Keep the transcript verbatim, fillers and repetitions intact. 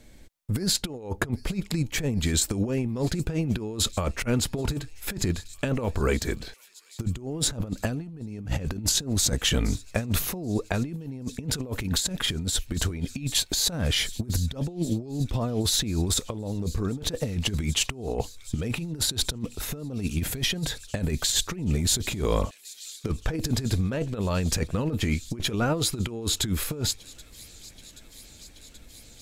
This door completely changes the way multi-pane doors are transported, fitted and operated. The doors have an aluminium head and sill section and full aluminium interlocking sections between each sash with double wool pile seals along the perimeter edge of each door, making the system thermally efficient and extremely secure. The patented MagnaLine technology, which allows the doors to first